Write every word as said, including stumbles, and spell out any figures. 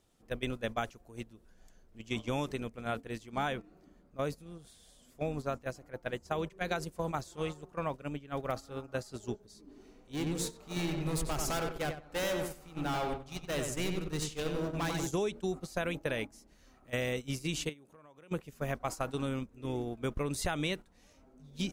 também no debate ocorrido no dia de ontem, no plenário treze de maio, nós nos fomos até a Secretaria de Saúde pegar as informações do cronograma de inauguração dessas U P As. E eles que nos passaram que até o final de dezembro deste ano, mais oito U P As serão entregues. É, existe aí um cronograma que foi repassado no, no meu pronunciamento, de,